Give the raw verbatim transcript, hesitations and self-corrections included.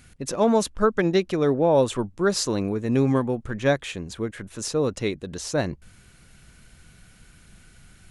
Its almost perpendicular walls were bristling with innumerable projections which would facilitate the descent.